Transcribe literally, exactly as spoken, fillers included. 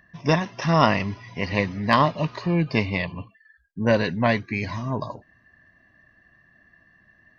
That time it had not occurred to him that it might be hollow.